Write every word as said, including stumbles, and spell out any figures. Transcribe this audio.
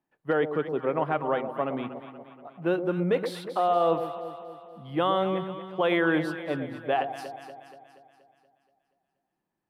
very quickly, but I don't have it right in front of me. The, the mix of young players and vets